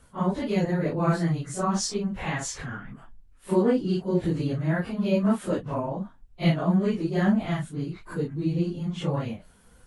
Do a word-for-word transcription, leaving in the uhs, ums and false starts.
Altogether, it was an exhausting pastime, fully equal to the American game of football, and only the young athlete could really enjoy it.